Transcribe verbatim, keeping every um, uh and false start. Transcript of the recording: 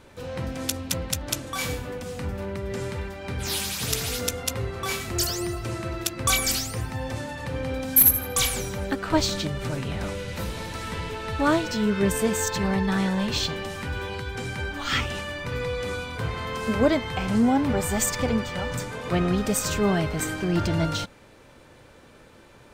A question for you. Why do you resist your annihilation? Why? Wouldn't anyone resist getting killed? When we destroy this three-dimensional